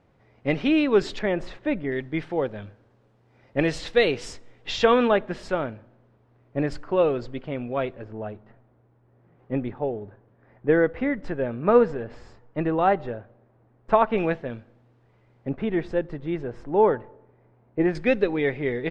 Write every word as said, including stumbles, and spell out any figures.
And he was transfigured before them, and his face shone like the sun, and his clothes became white as light. And behold, there appeared to them Moses and Elijah, talking with him. And Peter said to Jesus, Lord, it is good that we are here.